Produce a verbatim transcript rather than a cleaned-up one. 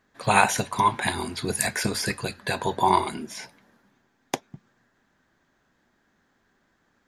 Class of compounds with exocyclic double bonds.